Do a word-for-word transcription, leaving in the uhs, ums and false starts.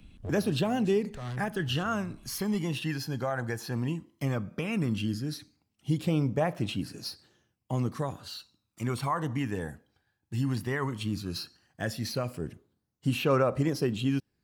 That's what John did. Time. After John sinned against Jesus in the Garden of Gethsemane and abandoned Jesus, he came back to Jesus on the cross. And it was hard to be there, but he was there with Jesus as he suffered. He showed up. He didn't say, Jesus,